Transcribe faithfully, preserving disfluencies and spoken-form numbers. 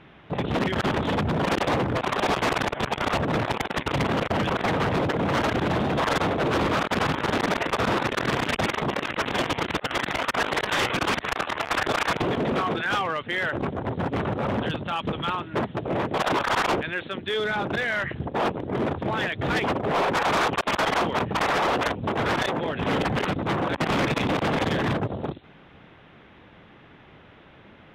Up here, there's the top of the mountain, and there's some dude out there flying a kite. Kiteboard. Kiteboard.